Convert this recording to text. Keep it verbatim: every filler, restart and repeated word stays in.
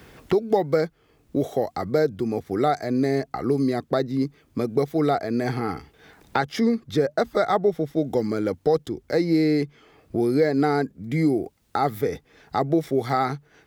Togbɔ be woxɔ abe domeƒola ene alo miakpadzi megbeƒola ene hã, atsu dze eƒe aboƒoƒo gɔme le Porto eye wòɣe na Dio Ave aboƒoha